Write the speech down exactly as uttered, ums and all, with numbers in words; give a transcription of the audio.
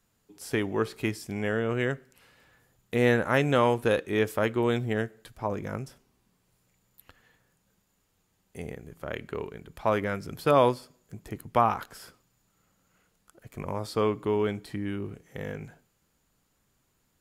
say worst case scenario here. And I know that if I go in here to polygons, and if I go into polygons themselves and take a box, I can also go into and